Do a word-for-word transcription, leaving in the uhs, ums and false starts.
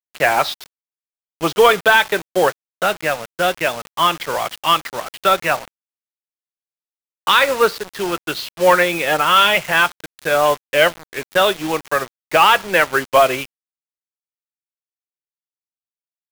cast was going back and forth. Doug Ellin, Doug Ellin, Entourage, Entourage, Doug Ellin. I listened to it this morning, and I have to tell every, tell you in front of God and everybody,